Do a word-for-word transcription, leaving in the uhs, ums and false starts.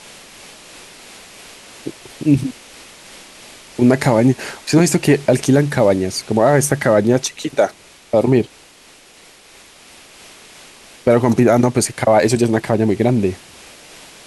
Una cabaña. ¿Usted no ha visto que alquilan cabañas? Como, ah, esta cabaña chiquita para dormir. Pero con pi- ah, no, pues que caba- eso ya es una cabaña muy grande.